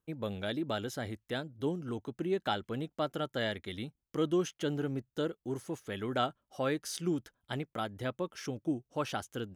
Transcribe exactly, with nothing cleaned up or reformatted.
बंगाली बालसाहित्यांत दोन लोकप्रिय काल्पनीक पात्रां तयार केलीं, प्रदोष चंद्र मित्तर उर्फ फेलुडा हो एक स्लूथ आनी प्राध्यापक शोंकू हो शास्त्रज्ञ.